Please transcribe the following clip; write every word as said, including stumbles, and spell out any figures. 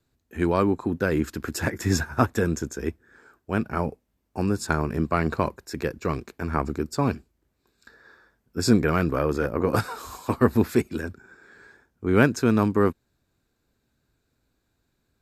who I will call Dave to protect his identity, went out on the town in Bangkok to get drunk and have a good time. This isn't going to end well, is it? I've got a horrible feeling. We went to a number of